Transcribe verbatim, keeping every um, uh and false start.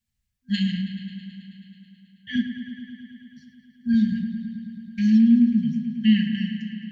네. 음. 음. 음음.